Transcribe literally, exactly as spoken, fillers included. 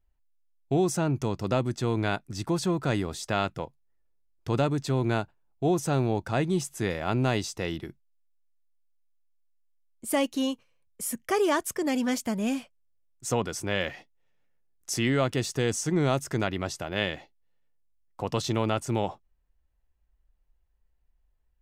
王さんと戸田部長が自己紹介をした後、戸田部長が王さんを会議室へ案内している。最近、すっかり暑くなりましたね。そうですね。梅雨明けしてすぐ暑くなりましたね。今年の夏も